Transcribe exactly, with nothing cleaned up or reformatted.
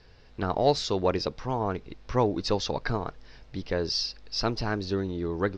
Now also, what is a pro? Pro, it's also a con, because sometimes during your regular